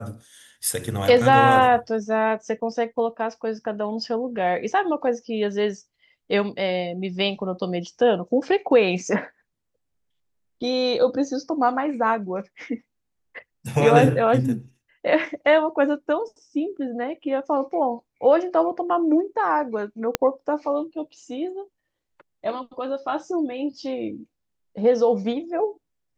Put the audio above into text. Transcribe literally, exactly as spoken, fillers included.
Isso aqui não é para agora. Exato, exato. Você consegue colocar as coisas cada um no seu lugar. E sabe uma coisa que às vezes eu é, me vem quando eu tô meditando? Com frequência, que eu preciso tomar mais água. E eu, acho- Olha, eu que acho inte- é, é uma coisa tão simples, né? Que eu falo, pô, hoje então eu vou tomar muita água. Meu corpo tá falando que eu preciso. É uma coisa facilmente resolvível.